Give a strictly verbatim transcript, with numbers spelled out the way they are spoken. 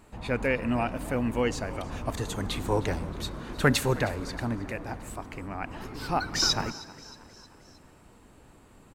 Should I do it in like a film voiceover? After twenty-four games, twenty-four days, I can't even get that fucking right. Fuck's sake.